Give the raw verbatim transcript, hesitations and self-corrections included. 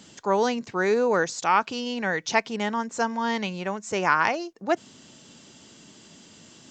scrolling through or stalking or checking in on someone and you don't say hi? What